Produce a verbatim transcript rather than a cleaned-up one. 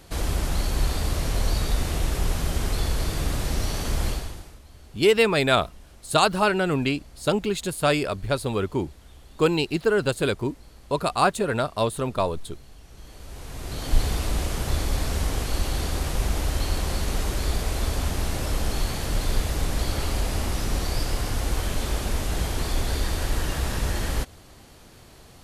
ఏదేమైనా, సాధారణ నుండి సంక్లిష్ట స్థాయి అభ్యాసం వరకు కొన్ని ఇతర దశలకు ఒక ఆచరణ అవసరం కావచ్చు.